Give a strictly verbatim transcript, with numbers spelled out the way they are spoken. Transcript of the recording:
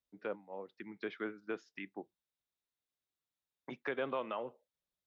muita morte e muitas coisas desse tipo. E querendo ou não,